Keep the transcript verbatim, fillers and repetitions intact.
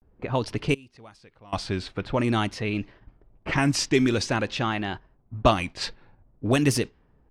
It holds the key to asset classes for twenty nineteen. Can stimulus out of China bite? When does it